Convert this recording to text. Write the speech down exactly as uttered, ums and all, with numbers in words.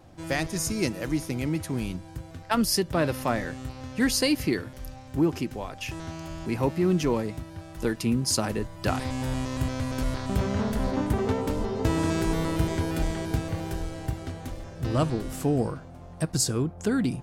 fantasy, and everything in between. Come sit by the fire. You're safe here. We'll keep watch. We hope you enjoy thirteen-Sided Die. Level four, Episode thirty.